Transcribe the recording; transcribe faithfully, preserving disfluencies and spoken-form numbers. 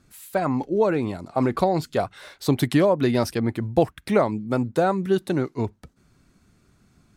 femåringen, amerikanska, som tycker jag blir ganska mycket bortglömd, men den bryter nu upp